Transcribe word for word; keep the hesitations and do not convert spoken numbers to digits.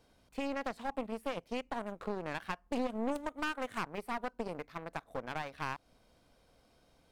ที่น่าจะชอบเป็นพิเศษที่ตอนกลางคืนนะคะเตียงนุ่มมากๆเลยค่ะไม่ทราบว่าเตียงเนี่ยทำมาจากขนอะไรคะ